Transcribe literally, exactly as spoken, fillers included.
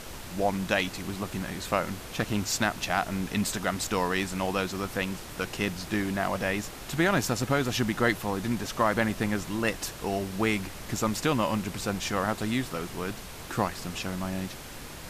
one date he was looking at his phone, checking Snapchat and Instagram stories and all those other things the kids do nowadays. To be honest, I suppose I should be grateful he didn't describe anything as lit or wig, because I'm still not one hundred percent sure how to use those words. Christ, I'm showing my age.